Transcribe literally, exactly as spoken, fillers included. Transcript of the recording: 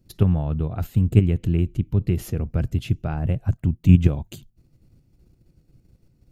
in questo modo affinché gli atleti potessero partecipare a tutti i giochi.